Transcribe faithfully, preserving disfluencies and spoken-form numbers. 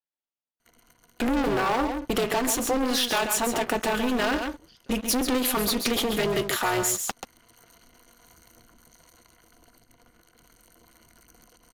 Blumenau, wie der ganze Bundesstaat Santa Catarina, liegt südlich vom südlichen Wendekreis.